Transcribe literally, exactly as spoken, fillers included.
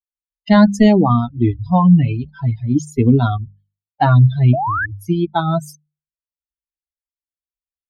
家姐話聯康里係喺小欖，但係唔知巴士